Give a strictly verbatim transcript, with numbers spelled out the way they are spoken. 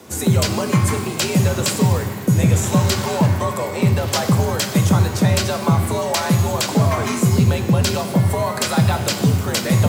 See your money to the end of the story. Niggas slowly going broke, gon' end up like Corey. They tryna change up my flow, I ain't going corporate. Easily make money off a fraud, cause I got the blueprint. They